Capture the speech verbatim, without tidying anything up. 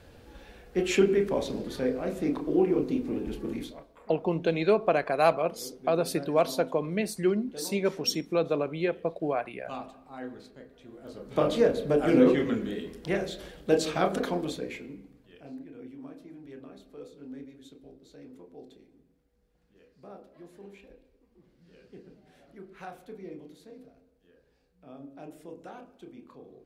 It should be possible to say, I think all your deep religious beliefs are... El contenidor per a cadàvers ha de situar-se com més lluny siga possible de la via pecuària. But yes, but you know, yes, let's have the conversation, and you know, you might even be a nice person and maybe we support the same football team. But you're full of shit. You have to be able to say that. Um, and for that to be called